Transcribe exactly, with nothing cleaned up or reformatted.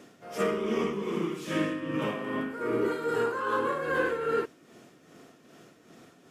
주신나